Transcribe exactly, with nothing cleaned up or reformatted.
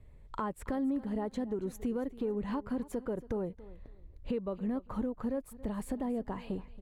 आजकाल मी घराच्या दुरुस्तीवर केवढा खर्च करतोय हे बघणं खरोखरच त्रासदायक आहे.